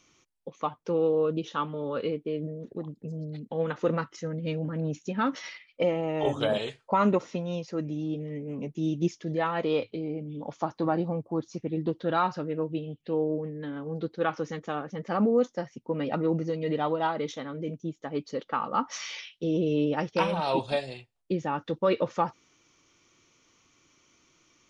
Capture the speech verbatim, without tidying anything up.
Ho fatto diciamo, ehm, ehm, u mhmm, ho una formazione umanistica. Ehm, Okay. quando ho finito di mhmm, di di studiare, ehm, ho fatto vari concorsi per il dottorato, avevo vinto un un dottorato senza senza la borsa, siccome avevo bisogno di lavorare, c'era un dentista che cercava, e ai Ah, tempi okay. esatto, poi ho fa